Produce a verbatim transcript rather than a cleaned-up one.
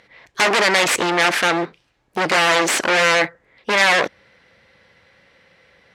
I'll get a nice email from you guys, or, you know,